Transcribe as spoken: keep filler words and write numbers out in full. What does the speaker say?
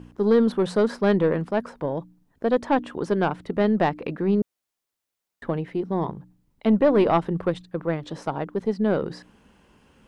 The limbs were so slender and flexible that a touch was enough to bend back a green twenty feet long, and Billy often pushed a branch aside with his nose.